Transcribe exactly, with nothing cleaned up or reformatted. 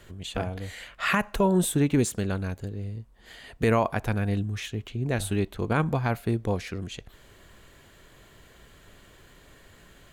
میشن. بله. حتی اون سوره که بسم الله نداره، براءة عن المشرکین، در سوره توبه هم با حرف با شروع میشه.